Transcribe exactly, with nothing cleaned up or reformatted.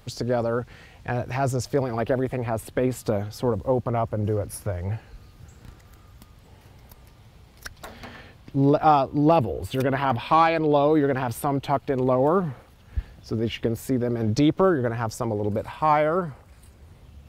together, and it has this feeling like everything has space to sort of open up and do its thing. Le uh, levels, you're going to have high and low, you're going to have some tucked in lower so that you can see them in deeper, you're going to have some a little bit higher.